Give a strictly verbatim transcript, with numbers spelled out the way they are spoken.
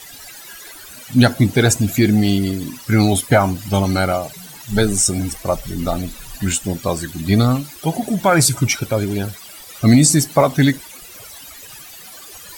някои интересни фирми, примерно успявам да намеря, без да са ни изпратили данни, включително тази година. Колко компании се включиха тази година? Ами ние са изпратили